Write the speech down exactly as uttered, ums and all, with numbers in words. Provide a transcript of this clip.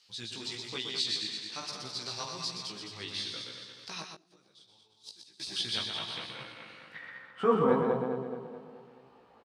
是住进会议室，他早就知道他为什么住进会议室了。大部分的时候，事情不是这样发生的。说回来。